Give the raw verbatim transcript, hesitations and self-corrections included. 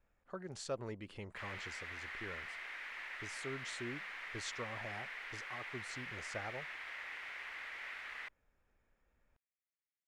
Hargan suddenly became conscious of his appearance. His serge suit, his straw hat, his awkward seat in the saddle.